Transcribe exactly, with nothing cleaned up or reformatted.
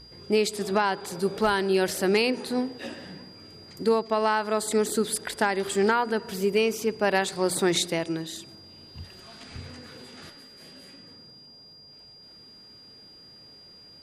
Neste debate do Plano e Orçamento, dou a palavra ao senhor Subsecretário Regional da Presidência para as Relações Externas.